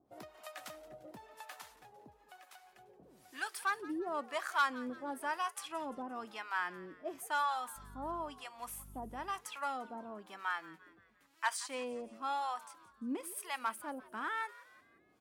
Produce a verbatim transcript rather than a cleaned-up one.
لطفاً بیا بخوان غزلت را برای من، احساسهای مستدلت را برای من. از شعرهات مثل مثل قند